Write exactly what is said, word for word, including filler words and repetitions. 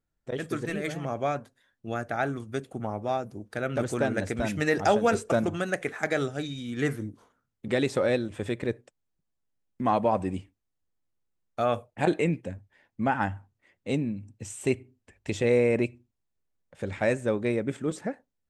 تعيش في انتوا الاتنين الزريبه عيشوا مع يعني. بعض، وهتعلوا في بيتكم مع بعض والكلام ده طب كله، استنى لكن مش استنى من عشان الاول اطلب استنى، منك الحاجه الهاي ليفل. جالي سؤال في فكره مع بعض دي. اه. هل انت مع ان الست تشارك في الحياه الزوجيه بفلوسها،